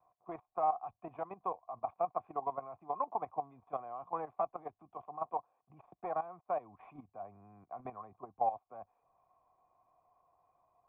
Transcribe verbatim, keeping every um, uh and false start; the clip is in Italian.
questo atteggiamento abbastanza filogovernativo, non come convinzione, ma come il fatto che tutto sommato di speranza è uscita, in, almeno nei tuoi post.